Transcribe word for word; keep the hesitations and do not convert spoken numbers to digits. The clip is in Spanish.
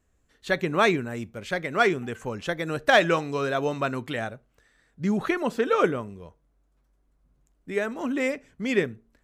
ya que no hay una hiper, ya que no hay un default, ya que no está el hongo de la bomba nuclear, dibujémoselo el hongo. Digámosle, miren,